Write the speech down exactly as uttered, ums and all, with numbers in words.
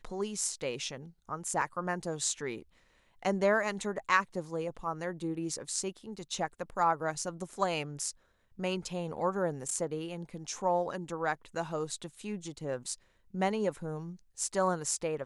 police station on Sacramento Street, and there entered actively upon their duties of seeking to check the progress of the flames, maintain order in the city, and control and direct the host of fugitives, many of whom, still in a state of